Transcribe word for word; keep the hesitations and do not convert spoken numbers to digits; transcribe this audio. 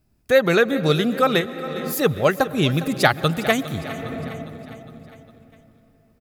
ତେବେଳେ ବି bowling କଲେ ସେ ବଲଟାକୁ ଏମିତି ଚାଟନ୍ତି କାହିଁକି?